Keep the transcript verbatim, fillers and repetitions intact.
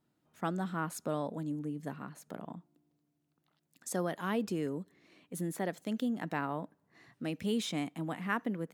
from the hospital when you leave the hospital. So what I do is instead of thinking about my patient and what happened with